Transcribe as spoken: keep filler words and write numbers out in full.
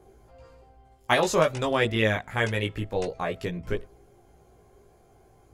I also have no idea how many people I can put